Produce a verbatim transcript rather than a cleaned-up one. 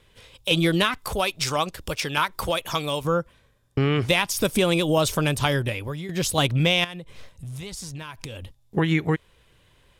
and you're not quite drunk, but you're not quite hungover, mm. that's the feeling it was for an entire day, where you're just like, man, this is not good. Were you were